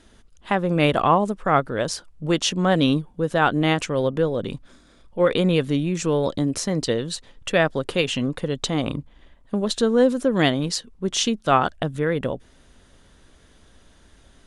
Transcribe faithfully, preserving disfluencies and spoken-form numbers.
Having made all the progress, which money without natural ability, or any of the usual incentives to application could attain, and was to live at the Rennies, which she thought a very dull